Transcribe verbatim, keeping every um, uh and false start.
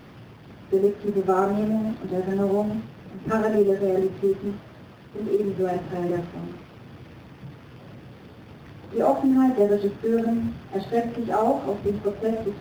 Selektive Wahrnehmung und Erinnerung und parallele Realitäten sind ebenso ein Teil davon. Die Offenheit der Regisseurin erstreckt sich auch auf den Prozess des